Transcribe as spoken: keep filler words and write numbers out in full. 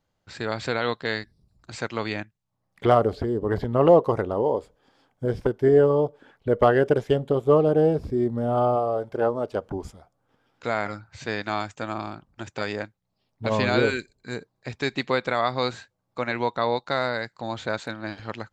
Si va a ser algo que hacerlo bien. Claro, sí, porque si no, luego corre la voz. Este tío le pagué trescientos dólares y me ha entregado una chapuza. Claro, sí, no, esto no, no está bien. Al No, yo, final, eh, este tipo de trabajos con el boca a boca es como se hacen mejor las